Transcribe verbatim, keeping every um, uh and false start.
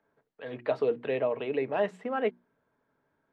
en el caso del tren era horrible, y más encima le